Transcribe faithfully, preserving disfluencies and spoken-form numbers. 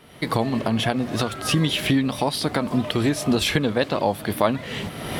gekommen und anscheinend ist auch ziemlich vielen Rostockern und Touristen das schöne Wetter aufgefallen.